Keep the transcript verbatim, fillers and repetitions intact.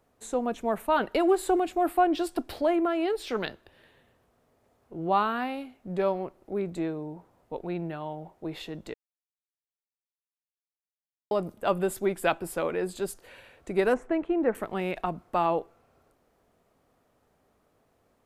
So much more fun. It was so much more fun just to play my instrument. Why don't we do what we know we should do? Of, of this week's episode is just to get us thinking differently about